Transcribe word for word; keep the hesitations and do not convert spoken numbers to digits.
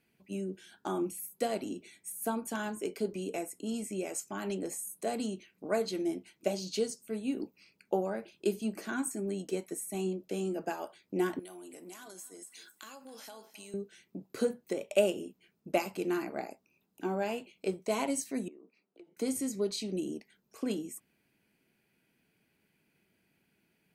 you um, study. Sometimes it could be as easy as finding a study regimen that's just for you. Or if you constantly get the same thing about not knowing analysis, I will help you put the A back in I RAC. All right? If that is for you, if this is what you need, please